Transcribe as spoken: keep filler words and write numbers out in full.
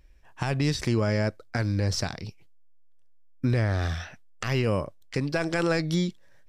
Hadis riwayat An-Nasai. Nah, ayo kencangkan lagi